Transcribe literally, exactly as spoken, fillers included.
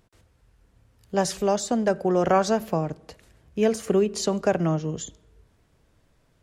Les flors són de color rosa fort i els fruits són carnosos.